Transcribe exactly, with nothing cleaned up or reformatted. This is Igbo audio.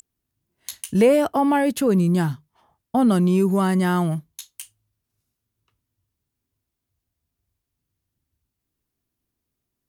Lee ọmarịcha onyinye a, ọ nọ n'ihu anyanwụ.